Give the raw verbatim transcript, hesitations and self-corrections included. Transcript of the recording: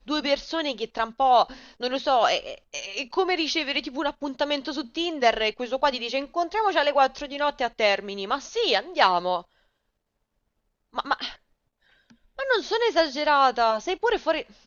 due persone che tra un po', non lo so, è, è- è come ricevere tipo un appuntamento su Tinder e questo qua ti dice incontriamoci alle quattro di notte a Termini. Ma sì, andiamo. Ma, ma, ma non sono esagerata, sei pure fuori.